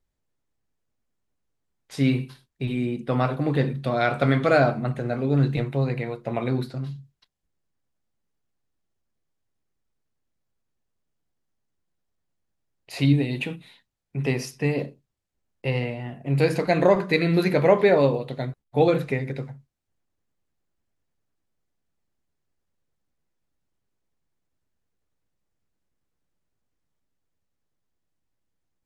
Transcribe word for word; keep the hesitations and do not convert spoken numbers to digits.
Sí, y tomar como que, tomar también para mantenerlo con el tiempo de que tomarle gusto, ¿no? Sí, de hecho, de este, eh, entonces tocan rock, ¿tienen música propia o tocan covers? ¿Qué, qué tocan?